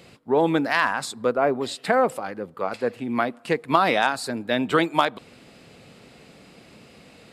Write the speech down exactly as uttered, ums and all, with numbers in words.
Roman ass, but I was terrified of God that he might kick my ass and then drink my blood.